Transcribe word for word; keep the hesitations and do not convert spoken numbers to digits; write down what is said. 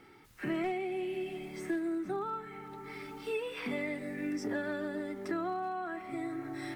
Praise the Lord, ye heavens, adore him.